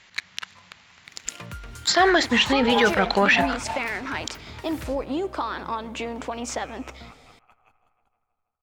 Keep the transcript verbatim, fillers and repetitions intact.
Самые смешные видео про кошек. In Fort Yukon on June twenty-seventh.